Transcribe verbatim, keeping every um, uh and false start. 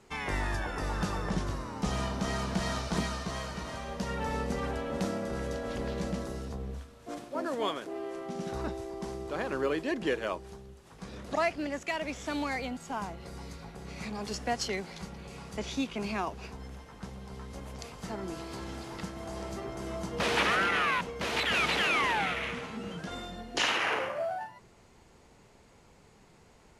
Wonder Woman. Diana really did get help. Blakeman has got to be somewhere inside. And I'll just bet you that he can help. Cover me.